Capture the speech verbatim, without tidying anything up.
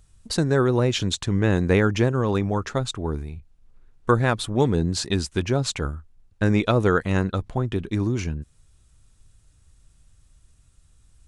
In their relations to men they are generally more trustworthy. Perhaps woman's is the juster, and the other an appointed illusion.